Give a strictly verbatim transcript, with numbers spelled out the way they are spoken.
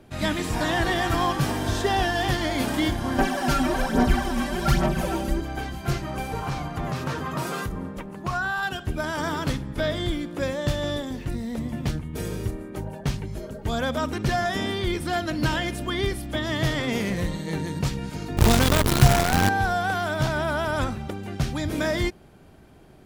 Got me standing on shaky ground. What about it, baby? What about the days and the nights we spent? What about the love we made?